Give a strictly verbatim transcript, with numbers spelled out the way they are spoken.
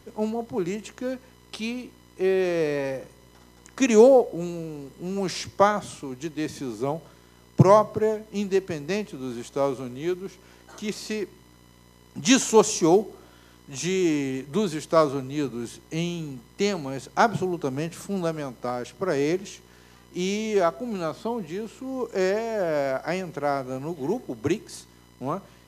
uma política que é, criou um, um espaço de decisão própria, independente dos Estados Unidos, que se dissociou de, dos Estados Unidos em temas absolutamente fundamentais para eles, e a culminação disso é a entrada no grupo BRICS, não é?